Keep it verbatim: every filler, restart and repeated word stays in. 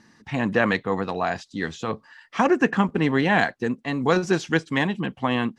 pandemic over the last year. So how did the company react? And, and was this risk management plan